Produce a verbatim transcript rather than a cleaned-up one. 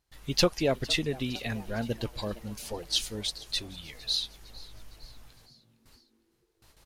He took the opportunity and ran the department for its first two years.